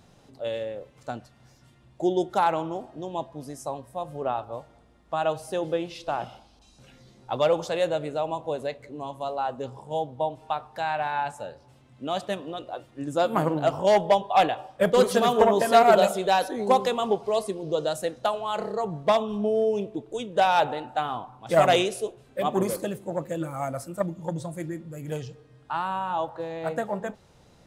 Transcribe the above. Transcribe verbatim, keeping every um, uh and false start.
é, portanto, colocaram-no numa posição favorável para o seu bem-estar. Agora eu gostaria de avisar uma coisa, é que Nova Lade roubam pra caraças. Nós temos, nós, eles Mas, roubam, olha, é todos os mambos no centro da cidade, sim. qualquer mambo próximo do Adacem estão a roubar muito, cuidado então. Mas fora isso... É por isso que ele ficou com aquela ala, você não sabe que roubos são feitos da igreja. Ah, ok. Até com o tempo